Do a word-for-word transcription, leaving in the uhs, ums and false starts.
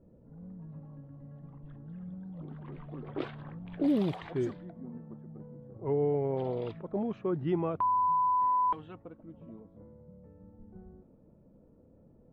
Ух ты! О, потому что Дима уже переключилась.